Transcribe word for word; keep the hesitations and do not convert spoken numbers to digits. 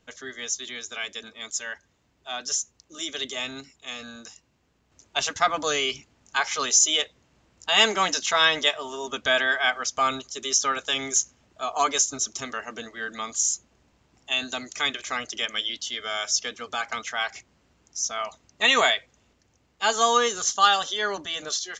my previous videos that I didn't answer. Uh, just leave it again, and I should probably actually see it. I am going to try and get a little bit better at responding to these sort of things. Uh, August and September have been weird months, and I'm kind of trying to get my YouTube uh, schedule back on track. So, anyway, as always, this file here will be in the